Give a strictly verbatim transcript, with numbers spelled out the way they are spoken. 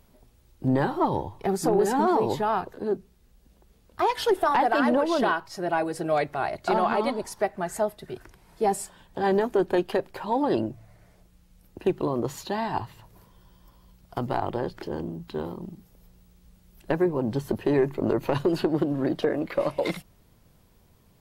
No. And so it was no. complete shock. I actually found I that I was shocked that I was annoyed by it. You uh-huh. know, I didn't expect myself to be. Yes. And I know that they kept calling people on the staff about it, and um, everyone disappeared from their phones and wouldn't return calls.